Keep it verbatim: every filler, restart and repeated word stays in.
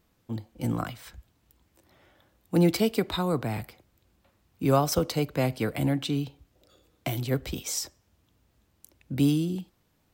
in life. When you take your power back, you also take back your energy and your peace. Be